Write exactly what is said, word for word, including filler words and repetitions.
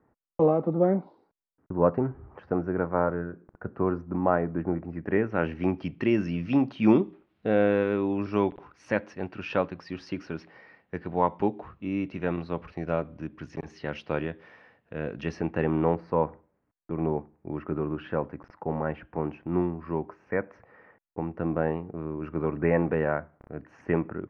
Olá, tudo bem? Tudo ótimo. Estamos a gravar catorze de maio de dois mil e vinte e três, às vinte e três e vinte e um. Uh, o jogo sete entre os Celtics e os Sixers acabou há pouco e tivemos a oportunidade de presenciar a história. Uh, Jason Tatum não só tornou o jogador dos Celtics com mais pontos num jogo sete, como também uh, o jogador da N B A de sempre